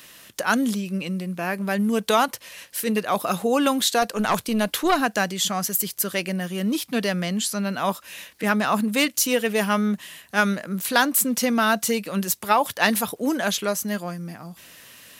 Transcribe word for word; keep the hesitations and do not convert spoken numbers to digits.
Anliegen in den Bergen, weil nur dort findet auch Erholung statt und auch die Natur hat da die Chance, sich zu regenerieren. Nicht nur der Mensch, sondern auch, wir haben ja auch Wildtiere, wir haben ähm, Pflanzenthematik und es braucht einfach unerschlossene Räume auch.